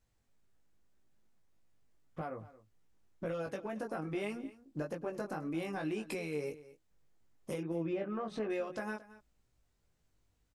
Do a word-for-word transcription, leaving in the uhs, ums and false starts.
Claro. Pero date cuenta también, date cuenta también, Ali, que el gobierno se vio tan